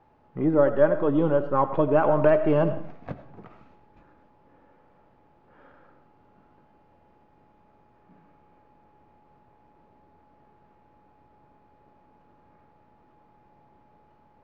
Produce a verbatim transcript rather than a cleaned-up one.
These are identical units, and I'll plug that one back in.